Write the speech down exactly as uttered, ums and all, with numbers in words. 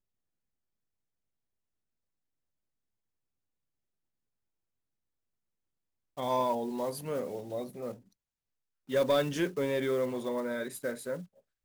Aa, olmaz mı? Olmaz mı? Yabancı öneriyorum o zaman eğer istersen.